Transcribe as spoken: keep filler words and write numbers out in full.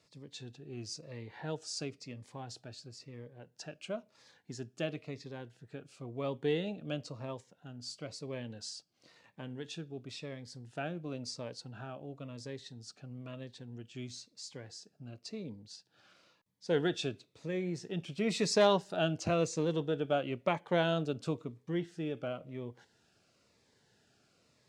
Richard is a health, safety and fire specialist here at Tetra. He's a dedicated advocate for well-being, mental health and stress awareness. And Richard will be sharing some valuable insights on how organisations can manage and reduce stress in their teams. So Richard, please introduce yourself and tell us a little bit about your background and talk briefly about your